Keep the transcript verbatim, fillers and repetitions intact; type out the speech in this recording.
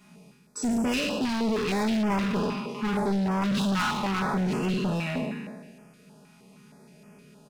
Today found the air market have been long to not far from the equator.